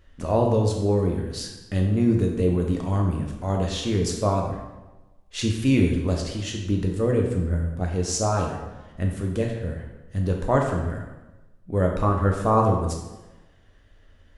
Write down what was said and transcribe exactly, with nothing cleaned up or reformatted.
all those warriors and knew that they were the army of Ardashir's father. She feared lest he should be diverted from her by his sire and forget her and depart from her, whereupon her father was